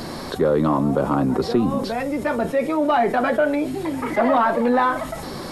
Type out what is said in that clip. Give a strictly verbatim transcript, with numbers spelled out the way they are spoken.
going on behind the scenes.